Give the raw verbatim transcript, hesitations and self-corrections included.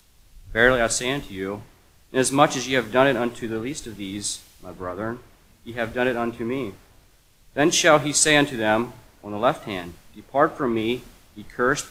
Verily I say unto you, inasmuch as ye have done it unto the least of these, my brethren, ye have done it unto me. Then shall he say unto them on the left hand, Depart from me, ye cursed,